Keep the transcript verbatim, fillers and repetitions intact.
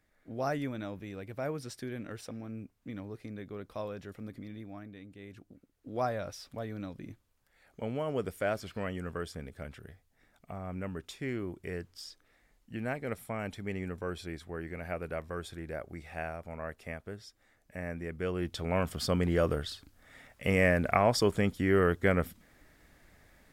why U N L V? Like, if I was a student or someone, you know, looking to go to college or from the community wanting to engage, why us? Why U N L V? Well, one, we're the fastest growing university in the country. Um, number two, it's you're not going to find too many universities where you're going to have the diversity that we have on our campus and the ability to learn from so many others. And I also think you're going to